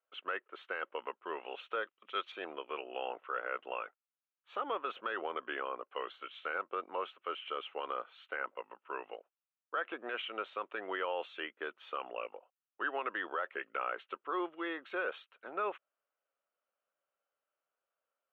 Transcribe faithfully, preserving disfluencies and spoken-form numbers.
make the stamp of approval stick, but just seemed a little long for a headline. Some of us may want to be on a postage stamp, but most of us just want a stamp of approval. Recognition is something we all seek at some level. We want to be recognized to prove we exist, and no